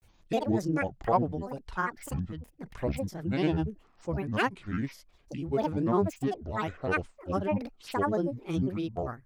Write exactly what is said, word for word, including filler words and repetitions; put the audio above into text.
It was not probable that Tom accepted the presence of man, for in that case, he would have announced it by her fluttered, sullen, angry bark.